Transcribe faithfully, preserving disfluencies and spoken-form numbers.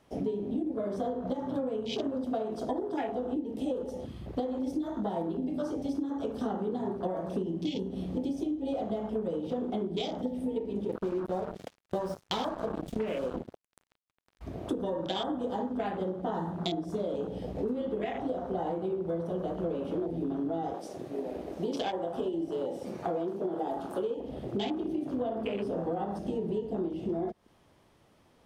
the Universal Declaration, which by its own title indicates that it is not binding because it is not a covenant or a treaty. It is simply a declaration, and yet the Philippine Equator goes out of its way to go down the untrodden path and say, we will directly apply the Universal Declaration of Human Rights. These are the cases arranged chronologically. nineteen fifty-one case of Borowski v. Commissioner